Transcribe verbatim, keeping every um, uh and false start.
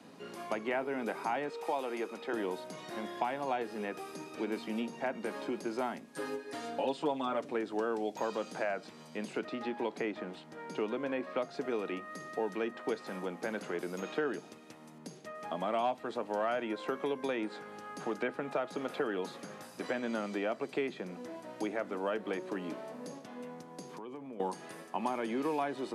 by gathering the highest quality of materials and finalizing it with its unique patented tooth design. Also, Almada placed wearable carbide pads in strategic locations to eliminate flexibility or blade twisting when penetrating the material. Almada offers a variety of circular blades for different types of materials. Depending on the application, we have the right blade for you. Furthermore, Almada utilizes